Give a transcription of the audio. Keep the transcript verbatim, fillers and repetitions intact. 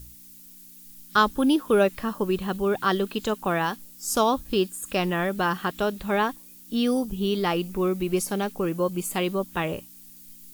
আপুনি সুৰক্ষা সুবিধাবোৰ আলোকিত কৰা ছ ফিট স্কেনাৰ বা হাতত ধৰা ইউ ভি লাইটবোৰ বিবেচনা কৰিব বিচাৰিব পাৰে।